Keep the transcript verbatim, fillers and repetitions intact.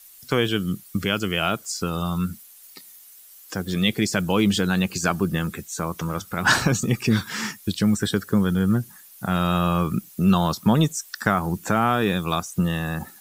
to je, že viac a viac. Um, takže niekedy sa bojím, že na nejaký zabudnem, keď sa o tom rozpráva s niekým, že čomu sa všetkom venujeme. Uh, no, Smolnická huta je vlastne